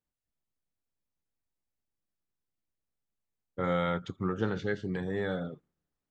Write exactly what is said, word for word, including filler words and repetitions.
آه، التكنولوجيا أنا شايف إن هي